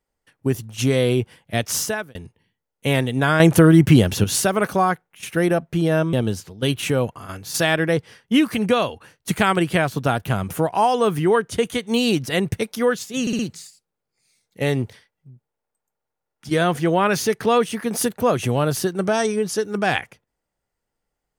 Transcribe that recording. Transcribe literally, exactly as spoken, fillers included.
with Jay at seven and nine thirty p.m. So seven o'clock straight up p m is the Late Show on Saturday. You can go to comedy castle dot com for all of your ticket needs and pick your seats. And, you know, if you want to sit close, you can sit close. You want to sit in the back, you can sit in the back.